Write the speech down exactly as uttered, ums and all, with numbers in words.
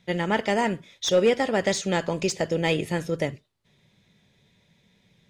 hamarkadan Sobietar Batasuna konkistatu nahi izan zuten.